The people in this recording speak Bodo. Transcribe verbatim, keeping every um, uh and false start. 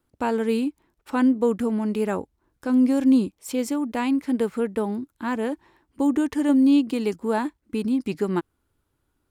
पालड़ी फन्ट बौद्ध मन्दिराव कांग्युरनि सेजौ दाइन खोन्दोफोर दं आरो बौद्ध धोरोमनि गेलेगुआ बेनि बिगोमा।